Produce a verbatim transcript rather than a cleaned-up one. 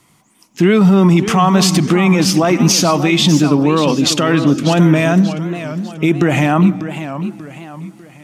through whom he promised to bring his light and salvation to the world. He started with one man, Abraham,